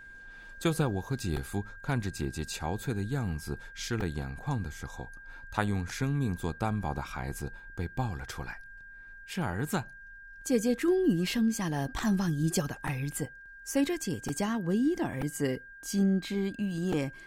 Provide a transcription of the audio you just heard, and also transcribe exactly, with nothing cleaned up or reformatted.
就在我和姐夫看着姐姐憔悴的样子湿了眼眶的时候，他用生命做担保的孩子被抱了出来，是儿子。姐姐终于生下了盼望已久的儿子。随着姐姐家唯一的儿子金枝玉叶